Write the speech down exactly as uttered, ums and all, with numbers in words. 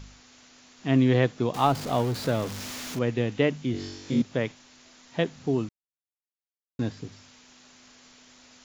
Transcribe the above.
And we have to ask ourselves whether that is in fact helpful to businesses.